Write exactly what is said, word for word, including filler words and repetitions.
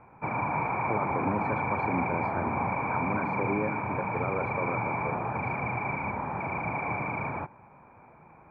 La cornisa és força interessant, amb una sèrie de filades d'obres retòriques.